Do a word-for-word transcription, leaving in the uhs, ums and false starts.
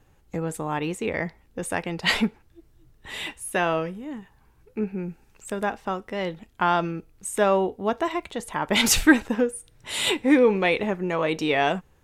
it was a lot easier the second time. So yeah. Mm-hmm. So that felt good. Um, so what the heck just happened for those who might have no idea?